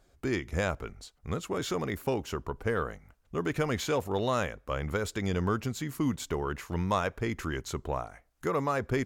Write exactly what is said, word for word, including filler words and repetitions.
big happens, and that's why so many folks are preparing. They're becoming self-reliant by investing in emergency food storage from My Patriot Supply. Go to my patriot